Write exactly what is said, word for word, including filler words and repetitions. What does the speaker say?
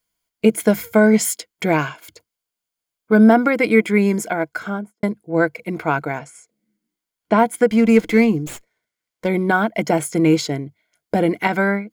It's the first draft. Remember that your dreams are a constant work in progress. That's the beauty of dreams. They're not a destination, but an ever